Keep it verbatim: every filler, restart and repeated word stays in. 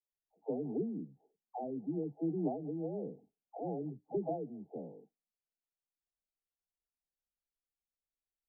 Sam Reed, Idea City on the Air, and The Biden Show.